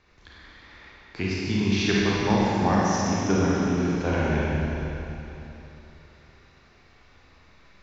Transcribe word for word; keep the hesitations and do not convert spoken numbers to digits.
Кристины Щепетнов, Макс Виттон, один, два.